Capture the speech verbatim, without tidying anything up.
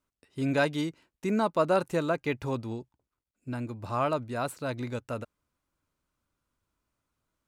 ಹಿಂಗಾಗಿ ತಿನ್ನ ಪದಾರ್ಥ್ಯೆಲ್ಲಾ ಕೆಟ್ಹೋದ್ವು, ನಂಗ್ ಭಾಳ ಬ್ಯಾಸ್ರಾಗ್ಲಿಗತ್ತದ.